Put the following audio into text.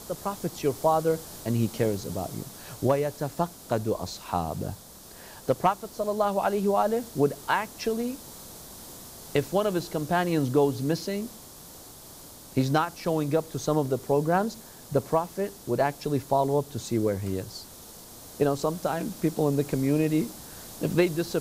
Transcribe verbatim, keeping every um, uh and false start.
The Prophet's your father and he cares about you. وَيَتَفَقَّدُ أَصْحَابَهُ. The Prophet ﷺ would actually, if one of his companions goes missing, he's not showing up to some of the programs, the Prophet would actually follow up to see where he is. You know, sometimes people in the community, if they disappear,